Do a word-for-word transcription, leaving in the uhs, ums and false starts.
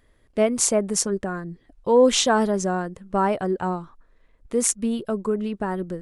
Then said the Sultan, O Shahrazad, by Allah, this be a goodly parable.